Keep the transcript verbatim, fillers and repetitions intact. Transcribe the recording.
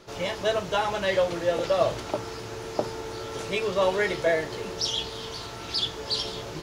Can't let him dominate over the other dog. He was already bare teeth.